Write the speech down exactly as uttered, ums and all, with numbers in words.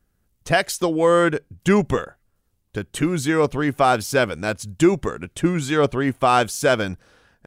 Text the word duper to two zero three five seven. That's duper to two zero three five seven.